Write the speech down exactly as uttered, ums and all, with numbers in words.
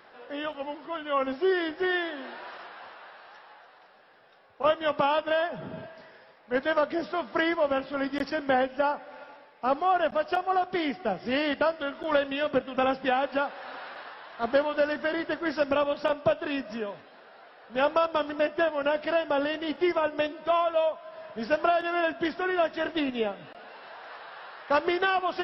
E io come un coglione, sì, sì. Poi mio padre vedeva che soffrivo verso le dieci e mezza. Amore, facciamo la pista. Sì, tanto il culo è mio per tutta la spiaggia. Avevo delle ferite qui, sembravo San Patrizio. Mia mamma mi metteva una crema lenitiva al mentolo, mi sembrava di avere il pistolino a Cervinia. Camminavo